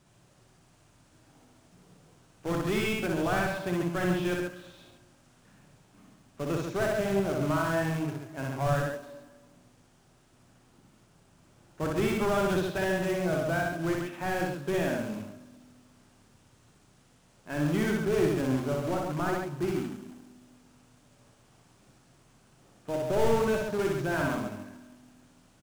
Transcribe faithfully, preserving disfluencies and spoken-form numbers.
for deep and lasting friendships, for the stretching of mind and heart, for deeper understanding of that which has been, and new visions of what might be, for boldness to examine,